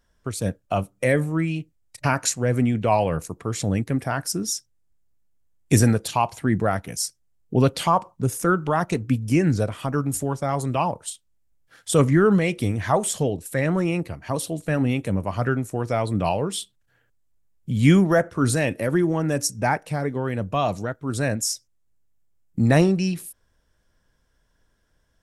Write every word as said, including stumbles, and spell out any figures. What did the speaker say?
percent of every tax revenue dollar for personal income taxes is in the top three brackets. Well, the top, the third bracket begins at one hundred four thousand dollars. So if you're making household family income, household family income of one hundred four thousand dollars, you represent, everyone that's that category and above represents ninety